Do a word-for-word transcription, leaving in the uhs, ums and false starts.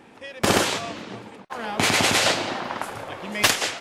Hit him. Like he made